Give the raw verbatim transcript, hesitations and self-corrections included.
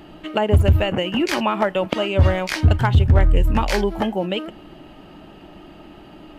light as a feather. You know my heart don't play around. Akashic Records, my Olu Congo maker.